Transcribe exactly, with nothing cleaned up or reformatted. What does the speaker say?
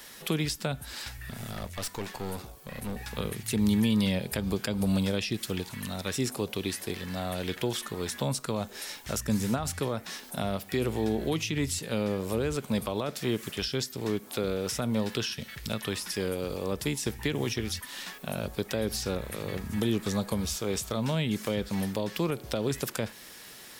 туриста, поскольку, ну, тем не менее, как бы, как бы мы ни рассчитывали там, на российского туриста или на литовского, эстонского, скандинавского, в первую очередь в Рязань и по Латвии путешествуют сами латыши. Да, то есть латвийцы в первую очередь пытаются ближе познакомиться со своей страной, и поэтому Балтур – это та выставка,